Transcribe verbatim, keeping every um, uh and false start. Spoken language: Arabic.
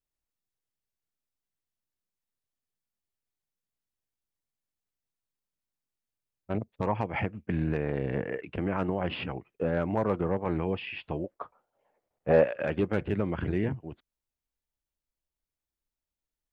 انا بصراحه بحب ال- جميع انواع الشوي. آه، مره اجربها اللي هو الشيش طاووق. آه، اجيبها كده مخليه